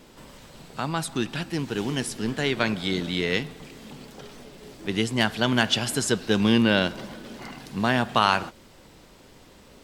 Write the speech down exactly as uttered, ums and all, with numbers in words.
Am ascultat împreună Sfânta Evanghelie. Vedeți, ne aflăm în această săptămână mai aparte